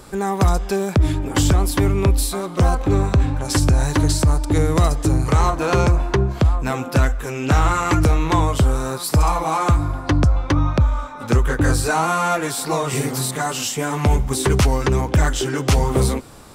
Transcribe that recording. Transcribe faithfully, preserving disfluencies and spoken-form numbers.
Виноваты, но шанс вернуться обратно растает, как сладкая вата. Правда, нам так и надо, может, слова вдруг оказались сложными. И ты скажешь, я мог бы с любой, но как же любовь?